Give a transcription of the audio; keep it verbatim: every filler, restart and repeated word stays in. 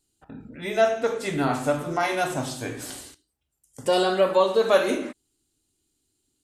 ঋণাত্মক চিহ্ন আসছে, অর্থাৎ মাইনাস আসছে, তাহলে আমরা বলতে পারি